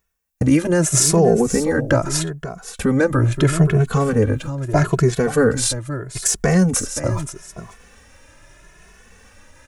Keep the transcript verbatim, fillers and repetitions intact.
And even as the soul within your dust, through members different and accommodated, faculties diverse, expands itself,